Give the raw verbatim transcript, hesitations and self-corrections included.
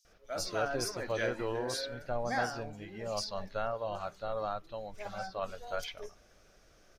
به صورت استفاده درست می تواند زندگی آسان‌تر، راحت‌تر و حتی ممکن است سالم‌تر شود.